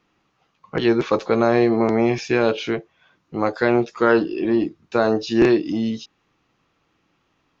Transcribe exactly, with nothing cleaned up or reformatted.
Twagiye dufatwa nabi mu minsi yacu ya nyuma kandi twaritangiye iyi.